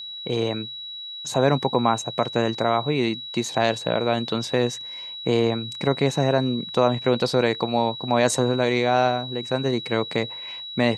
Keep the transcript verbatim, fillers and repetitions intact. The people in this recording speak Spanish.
em, saber un poco más aparte del trabajo y distraerse, ¿verdad? Entonces, em, creo que esas eran todas mis preguntas sobre cómo, cómo voy a hacer la brigada, Alexander, y creo que me